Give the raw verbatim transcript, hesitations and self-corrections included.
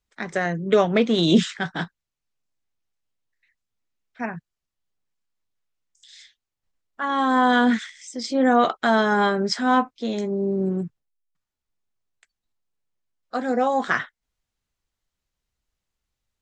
อาจจะดวงไม่ดีค่ะอ่าซูชิโร่เอ่อชอบกินโอโทโร่ค่ะ